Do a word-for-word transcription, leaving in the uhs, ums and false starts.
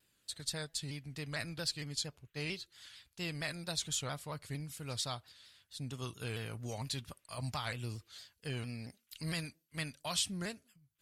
skal tage til den. Det er manden, der skal invitere på date. Det er manden, der skal sørge for, at kvinden føler sig, sådan du ved, uh, wanted, ombejlet. Um, men, men også mænd